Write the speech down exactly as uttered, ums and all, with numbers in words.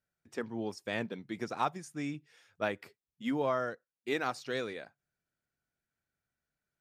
Timberwolves fandom, because obviously, like, you are in Australia.